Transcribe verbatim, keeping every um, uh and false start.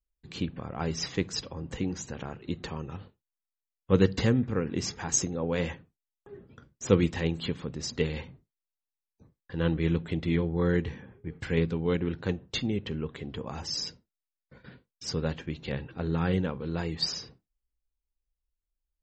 keep our eyes fixed on things that are eternal. For the temporal is passing away. So we thank you for this day. And when we look into your word, we pray the word will continue to look into us so that we can align our lives